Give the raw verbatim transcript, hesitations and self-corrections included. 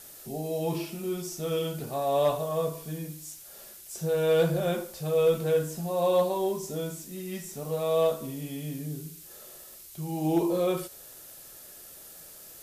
O Schlüssel Davids, Zepter des Hauses Israel, du öffnest